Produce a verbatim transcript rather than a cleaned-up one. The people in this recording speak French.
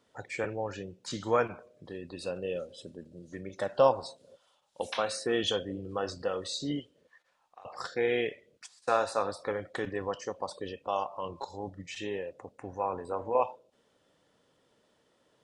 Actuellement, j'ai une Tiguan des, des années euh, c'est de deux mille quatorze. Au passé, j'avais une Mazda aussi. Après, ça, ça reste quand même que des voitures parce que j'ai pas un gros budget euh, pour pouvoir les avoir.